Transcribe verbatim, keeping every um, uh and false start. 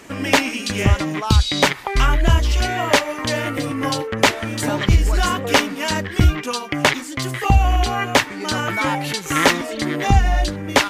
Me, yeah. I'm not sure anymore. Somebody's knocking at me door. Is it your fault? My options. Let me